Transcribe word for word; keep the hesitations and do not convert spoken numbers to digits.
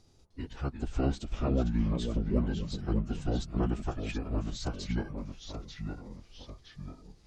It had the first power looms for woolens and the first manufacture of satin.